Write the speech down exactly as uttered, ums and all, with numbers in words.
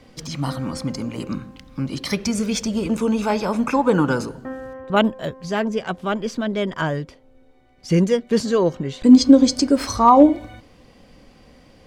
richtig machen muss mit dem Leben. Und ich krieg diese wichtige Info nicht, weil ich auf dem Klo bin oder so. Wann, äh, sagen Sie, ab wann ist man denn alt? Sehen Sie? Wissen Sie auch nicht. Bin ich eine richtige Frau?